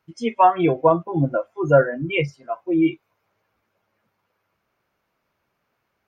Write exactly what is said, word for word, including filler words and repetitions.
地方有关部门的负责人列席了会议